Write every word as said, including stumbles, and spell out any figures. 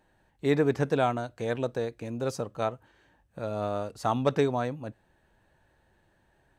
ഏത് വിധത്തിലാണ് കേരളത്തെ കേന്ദ്ര സർക്കാർ സാമ്പത്തികമായും